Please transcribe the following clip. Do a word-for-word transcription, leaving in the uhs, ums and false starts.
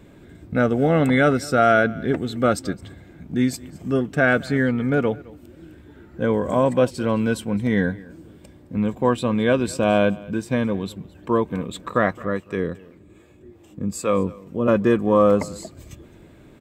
Now the one on the other side, it was busted. These little tabs here in the middle, they were all busted on this one here. And of course on the other side, this handle was broken. It was cracked right there. And so what I did was